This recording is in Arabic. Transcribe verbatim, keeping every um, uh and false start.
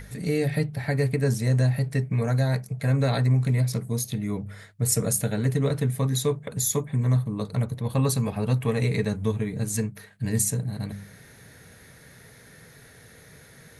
في ايه حتة حاجة كده زيادة، حتة مراجعة، الكلام ده عادي ممكن يحصل في وسط اليوم. بس ابقى استغليت الوقت الفاضي صبح الصبح ان انا اخلص. انا كنت بخلص المحاضرات والاقي ايه ده، الظهر بيأذن، انا لسه انا